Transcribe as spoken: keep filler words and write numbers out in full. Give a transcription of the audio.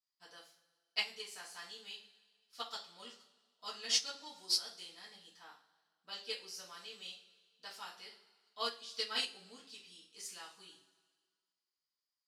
ہدف عہد ساسانی میں فقط ملک اور لشکر کو وسعت دینا نہیں تھا، بلکہ اس زمانے میں دفاتر اور اجتماعی امور کی بھی اصلاح ہوئی۔